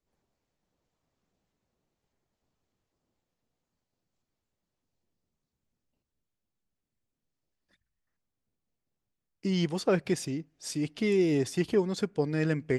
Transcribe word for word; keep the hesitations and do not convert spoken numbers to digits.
Y vos sabés que sí, si es que, si es que uno se pone el empeño